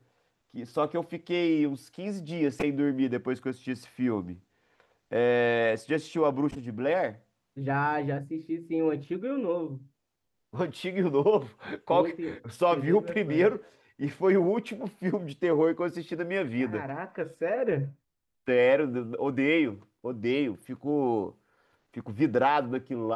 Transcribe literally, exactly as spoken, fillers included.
Que, só que eu fiquei uns quinze dias sem dormir depois que eu assisti esse filme. É, você já assistiu A Bruxa de Blair? Já, já assisti sim, o antigo e o novo. O antigo e o novo? Qual Sim, que... sim, Eu só vi o primeiro e agora. primeiro e foi o último filme de terror que eu assisti na minha vida. Caraca, sério? Sério, odeio, odeio. Fico, fico vidrado naquilo lá.